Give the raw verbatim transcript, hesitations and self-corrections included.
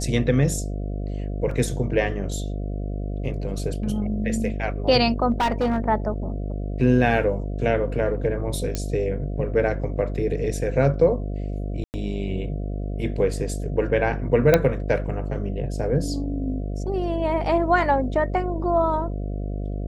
siguiente mes, porque es su cumpleaños. Entonces, pues, mm. festejar, ¿no? Quieren compartir un rato juntos. Claro, claro, claro. Queremos este, volver a compartir ese rato y, y pues este, volver a, volver a conectar con la familia, ¿sabes? Sí, es, es bueno. Yo tengo